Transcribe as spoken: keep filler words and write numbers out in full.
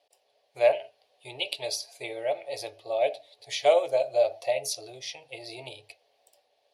Then, uniqueness theorem is employed to show that the obtained solution is unique.